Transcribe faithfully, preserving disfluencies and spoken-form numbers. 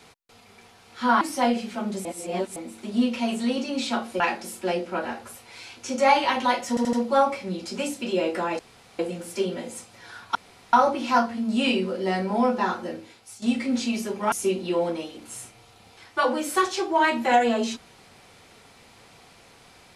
Hi, I'm Sophie from Display, the U K's leading shop for display products. Today I'd like to welcome you to this video guide on clothing steamers. I'll be helping you learn more about them so you can choose the right to suit your needs. But with such a wide variation